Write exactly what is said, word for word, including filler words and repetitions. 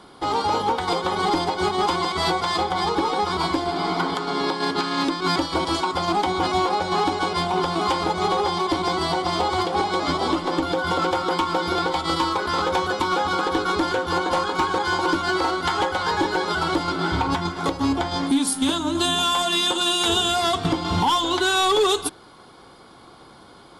İskender yığıp aldı